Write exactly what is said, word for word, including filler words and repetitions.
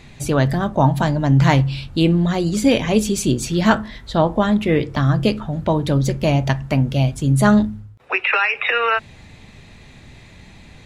視為更加廣泛嘅問題，而唔係以色列喺此時此刻所關注打擊恐怖組織嘅特定嘅戰爭。We try to